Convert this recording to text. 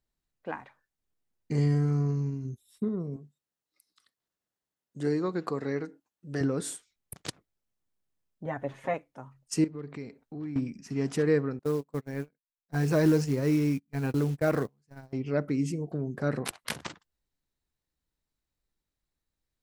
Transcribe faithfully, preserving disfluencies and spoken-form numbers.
Claro. Em, hmm, Yo digo que correr veloz. Ya, perfecto. Sí, porque, uy, sería chévere de pronto correr a esa velocidad y ganarle un carro. O sea, ir rapidísimo como un carro.